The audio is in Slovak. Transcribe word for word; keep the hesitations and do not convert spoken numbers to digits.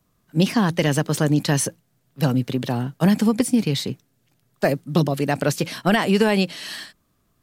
Michala teraz za posledný čas veľmi pribrala. Ona to vôbec nerieši. To je blbovina proste. Ona ju to ani...